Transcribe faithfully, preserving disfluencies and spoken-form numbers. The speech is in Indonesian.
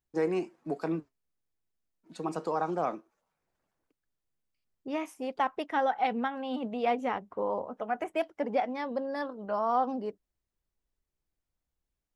ini bukan cuma satu orang doang. Iya sih, tapi kalau emang nih dia jago, otomatis dia pekerjaannya bener dong gitu.